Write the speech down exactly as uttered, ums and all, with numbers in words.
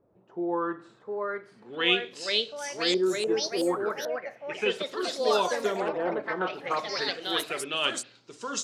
towards towards great, great, greater, greater disorder. It says the first law of thermodynamics. I'm at the top of page four seventy-nine. The first